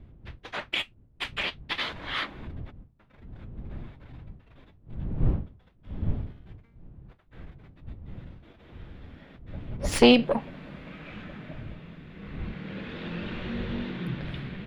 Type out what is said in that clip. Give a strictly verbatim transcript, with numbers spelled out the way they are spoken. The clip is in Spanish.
Sí, po.